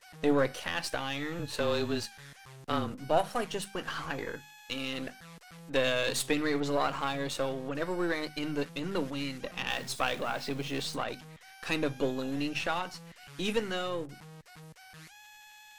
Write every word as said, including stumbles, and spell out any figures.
They were a cast iron, so it was, um, ball flight just went higher, and the spin rate was a lot higher, so whenever we were in the, in the wind at Spyglass, it was just like, kind of ballooning shots, even though